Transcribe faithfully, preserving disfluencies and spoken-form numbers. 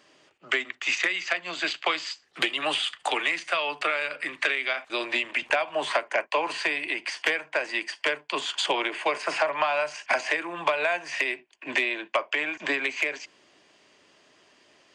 veintiséis años después, venimos con esta otra entrega donde invitamos a catorce expertas y expertos sobre Fuerzas Armadas a hacer un balance del papel del ejército